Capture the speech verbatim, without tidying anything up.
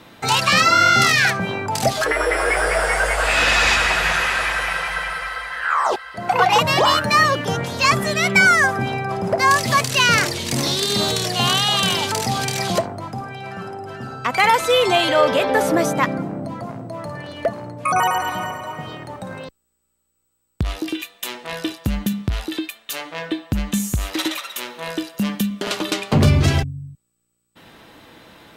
新しい音色をゲットしました。